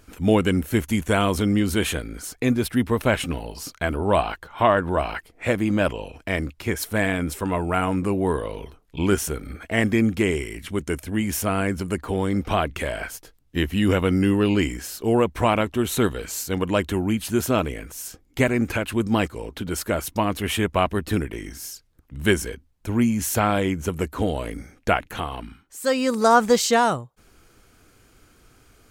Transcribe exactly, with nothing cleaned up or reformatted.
More than fifty thousand musicians, industry professionals, and rock, hard rock, heavy metal, and KISS fans from around the world. Listen and engage with the Three Sides of the Coin podcast. If you have a new release or a product or service and would like to reach this audience, get in touch with Michael to discuss sponsorship opportunities. Visit three sides of the coin dot com. So you love the show?